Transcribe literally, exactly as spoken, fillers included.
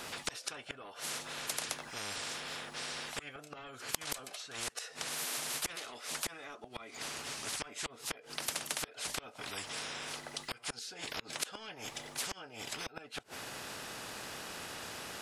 let's take it off. Even though you won't see it, get it off, get it out of the way. Let's make sure it fits, fits perfectly. I can see a tiny, tiny little edge.